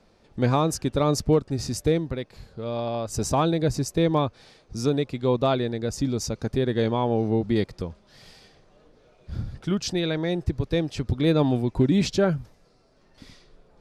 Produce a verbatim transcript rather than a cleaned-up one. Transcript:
mehanski transportni sistem prek uh, sesalnega sistema z nekega oddaljenega silosa, katerega imamo v objektu. Ključni elementi potem, če pogledamo v kurišče,